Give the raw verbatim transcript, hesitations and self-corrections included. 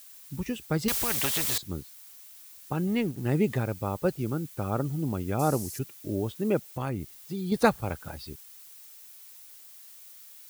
بہٕ چھُس پٔزی پٲٹھۍ دُژیتس منز پننہِ نوِ گرٕ باپت یمن تارن ہُند معیار وُچھِتھ اوس نہٕ مےٚ پے زِ ییژاہ فرق آسہِ ۔